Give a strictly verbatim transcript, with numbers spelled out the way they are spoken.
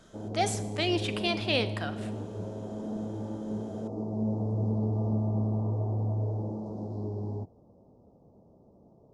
There's some things you can't handcuff.